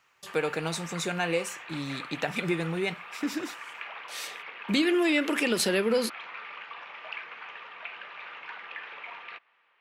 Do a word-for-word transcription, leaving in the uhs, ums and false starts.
pero que no son funcionales y, y también viven muy bien. Viven muy bien porque los cerebros